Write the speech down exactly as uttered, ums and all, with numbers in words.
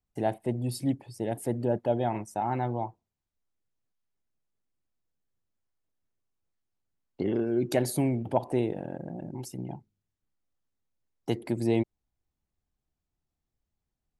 C'est la fête du slip, c'est la fête de la taverne, ça n'a rien à voir. Et le, le caleçon que vous portez, euh, monseigneur. Peut-être que vous avez...